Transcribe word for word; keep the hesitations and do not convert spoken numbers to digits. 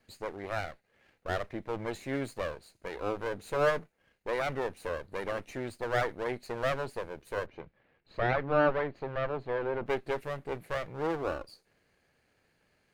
that we have. A lot of people misuse those. They overabsorb, they underabsorb. They don't choose the right weights and levels of absorption. Side wall weights and levels are a little bit different than front and rear walls.